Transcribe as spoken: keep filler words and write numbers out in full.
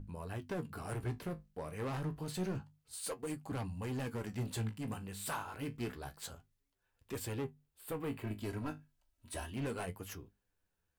मलाई त घरभित्र परेवाहरू पसेर सबै कुरा मैला गरिदिन्छन् कि भन्ने साह्रै पिर लाग्छ। त्यसैले सबै खिड्कीहरूमा जाली लगाएको छु।